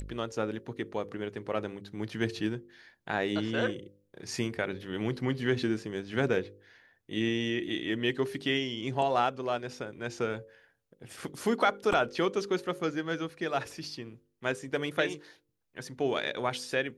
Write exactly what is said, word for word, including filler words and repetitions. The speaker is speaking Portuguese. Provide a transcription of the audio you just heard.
hipnotizado ali, porque, pô, a primeira temporada é muito, muito divertida. Aí, Ah, sério? sim, cara, de- muito, muito divertida assim mesmo, de verdade. E, e- e meio que eu fiquei enrolado lá nessa, nessa... fu- Fui capturado, tinha outras coisas pra fazer, mas eu fiquei lá assistindo. Mas assim, também faz... Tem. Assim, pô, é- eu acho série